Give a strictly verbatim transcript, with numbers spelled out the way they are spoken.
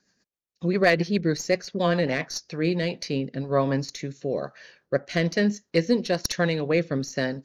We read Hebrews six one and Acts three nineteen and Romans two four. Repentance isn't just turning away from sin,